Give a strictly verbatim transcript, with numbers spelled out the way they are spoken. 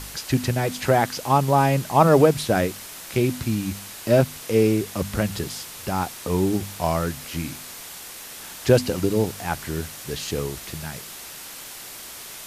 to tonight's tracks online on our website, k p f a apprentice dot org. Just a little after the show tonight.